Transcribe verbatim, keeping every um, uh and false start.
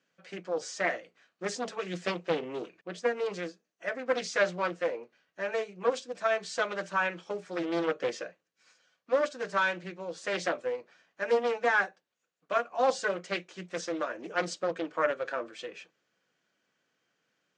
people say. Listen to what you think they mean. Which that means is everybody says one thing, and they, most of the time, some of the time, hopefully mean what they say. Most of the time, people say something, and they mean that, but also take keep this in mind, the unspoken part of a conversation.